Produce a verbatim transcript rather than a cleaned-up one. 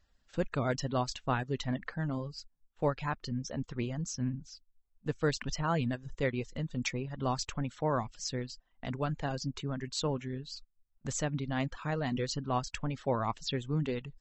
Foot Guards had lost five lieutenant colonels, four captains, and three ensigns. The first Battalion of the thirtieth Infantry had lost twenty-four officers and one thousand two hundred soldiers. The seventy-ninth Highlanders had lost twenty-four officers wounded,